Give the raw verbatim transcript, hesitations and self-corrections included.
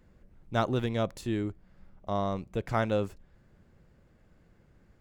not living up to um, the kind of